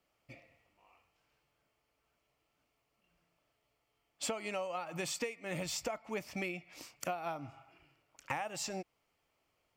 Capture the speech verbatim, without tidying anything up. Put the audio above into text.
So, you know, uh, this statement has stuck with me. Uh, um, Addison